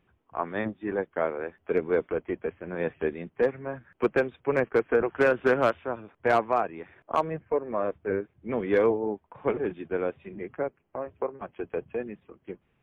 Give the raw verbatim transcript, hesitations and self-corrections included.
Amenziile care trebuie plătite se nu iese din termen. Putem spune că se lucrează așa, pe avarie. Am informat, nu eu, colegii de la sindicat, au informat cetățenii, sunt